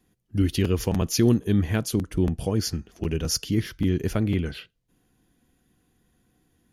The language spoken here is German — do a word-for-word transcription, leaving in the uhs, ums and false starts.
Durch die Reformation im Herzogtum Preußen wurde das Kirchspiel evangelisch.